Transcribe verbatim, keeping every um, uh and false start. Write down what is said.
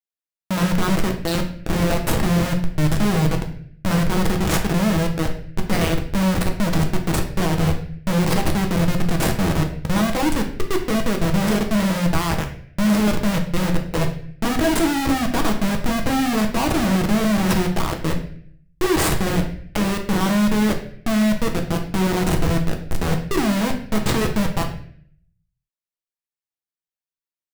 mancanza di progetto funzionale, mancanza di strumenti, direi mancanza di istruzione, mancanza di meditazione, mancanza di tutto quello di vivere alimentare, vivere come tempo, mancanza di volontà come comprare la cosa e non avere un risultato. Questo è il grande punto di partire la sperimentazione. Quindi faccio un po'.